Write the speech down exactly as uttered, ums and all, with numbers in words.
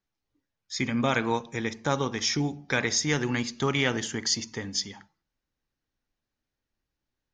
Sin embargo, el estado de Shu carecía de una historia de su existencia.